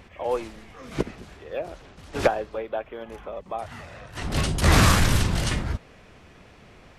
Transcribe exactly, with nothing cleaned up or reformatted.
Oh, yeah. This guy's way back here in this uh, box.